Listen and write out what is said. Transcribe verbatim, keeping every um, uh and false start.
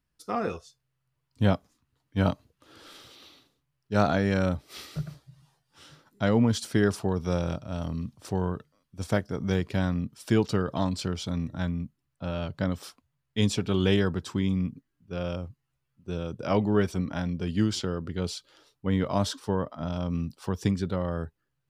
Styles. Yeah, yeah, yeah. I uh, I almost fear for the um, for the fact that they can filter answers and and uh, kind of insert a layer between the the, the algorithm and the user, because when you ask for um, for things that are